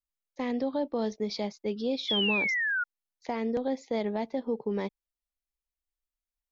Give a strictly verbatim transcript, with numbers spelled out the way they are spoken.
صندوق بازنشستگی شماست، صندوق ثروت حکومتی